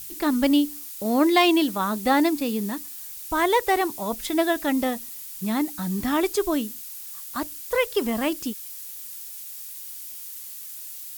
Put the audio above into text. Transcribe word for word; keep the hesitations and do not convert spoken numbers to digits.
ഈ കമ്പനി ഓൺലൈനിൽ വാഗ്ദാനം ചെയ്യുന്ന പലതരം ഓപ്ഷനുകൾ കണ്ട് ഞാൻ അന്ധാളിച്ചുപോയി. അത്രയ്ക്ക് വെറൈറ്റി!